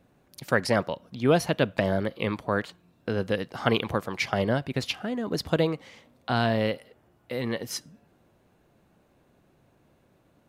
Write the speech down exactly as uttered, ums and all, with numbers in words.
For example, the U S had to ban import the, the honey import from China because China was putting uh, in its